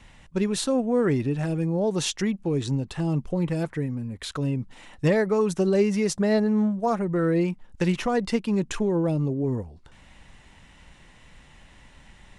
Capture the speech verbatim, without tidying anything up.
But he was so worried at having all the street boys in the town point after him and exclaim, "There goes the laziest man in Waterbury," that he tried taking a tour around the world.